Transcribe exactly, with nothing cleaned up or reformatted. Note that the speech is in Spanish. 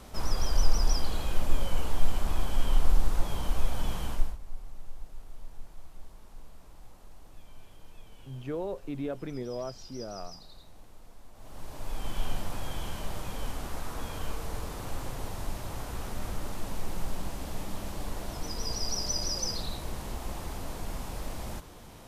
Yo iría primero hacia...